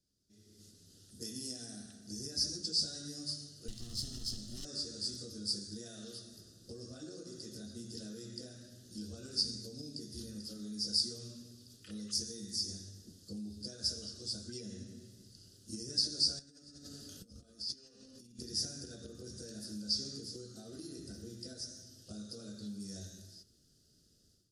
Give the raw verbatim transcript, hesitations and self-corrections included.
Venía desde hace muchos años reconociendo los empleados y a los hijos de los empleados por los valores que transmite la beca y los valores en común que tiene nuestra organización con la excelencia, con buscar hacer las cosas bien. Y desde hace unos años nos pareció interesante la propuesta de la Fundación, que fue abrir estas becas para toda la comunidad.